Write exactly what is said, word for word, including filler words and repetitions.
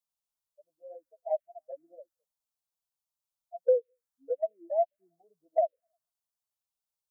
అయితే కార్ఖానా బంద్ కూడా అవుతుంది. అంటే లెవెన్ ల్యాక్స్ మూడు జిల్లాలు